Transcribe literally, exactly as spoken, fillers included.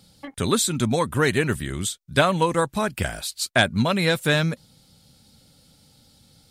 To listen to more great interviews, download our podcasts at Money F M.